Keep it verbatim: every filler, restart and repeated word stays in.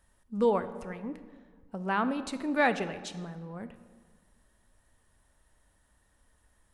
Lord Thring, allow me to congratulate you, my lord.